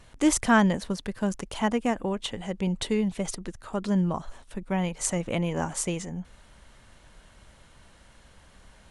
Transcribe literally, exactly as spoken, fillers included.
This kindness was because the Kattegat orchard had been too infested with codlin moth for Granny to save any last season.